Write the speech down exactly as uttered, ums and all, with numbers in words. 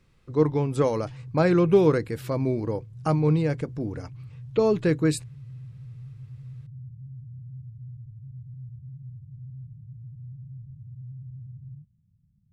gorgonzola, ma è l'odore che fa muro, ammoniaca pura. Tolte queste